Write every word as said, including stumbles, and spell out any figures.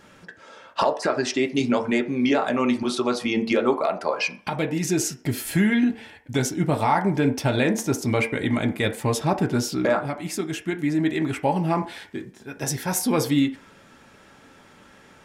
Hauptsache, es steht nicht noch neben mir einer und ich muss sowas wie einen Dialog antäuschen. Aber dieses Gefühl des überragenden Talents, das zum Beispiel eben ein Gerd Voss hatte, das ja. habe ich so gespürt, wie Sie mit ihm gesprochen haben, dass Sie fast sowas wie